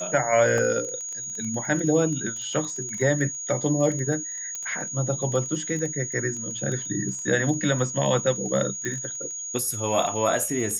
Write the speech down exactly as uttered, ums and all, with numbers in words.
بتاع المحامي اللي هو الشخص الجامد بتاع توم هارفي ده، ح- ما تقبلتوش كده ككاريزما، مش عارف ليه، بس يعني ممكن لما اسمعه واتابعه بقى الدنيا تختلف. بص، هو هو آسر ياسين